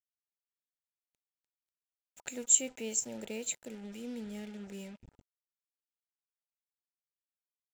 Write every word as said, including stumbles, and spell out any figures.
включи песню гречка люби меня люби